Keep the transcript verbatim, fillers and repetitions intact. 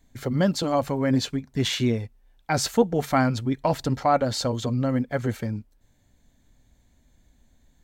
for Mental Health Awareness Week this year. As football fans, we often pride ourselves on knowing everything.